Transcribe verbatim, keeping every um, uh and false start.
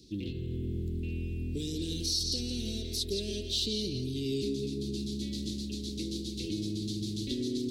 When I stop scratching you